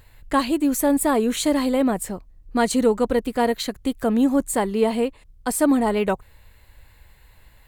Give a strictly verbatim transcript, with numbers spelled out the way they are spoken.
काही दिवसांचं आयुष्य राहिलंय माझं. माझी रोगप्रतिकारक शक्ती कमी होत चालली आहे असं म्हणाले डॉक्टर.